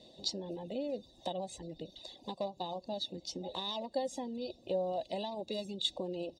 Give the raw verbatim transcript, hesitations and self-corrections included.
వచ్చింది అన్నది తర్వాత సంగతి. నాకు ఒక అవకాశం వచ్చింది. ఆ అవకాశాన్ని ఎలా ఉపయోగించుకొని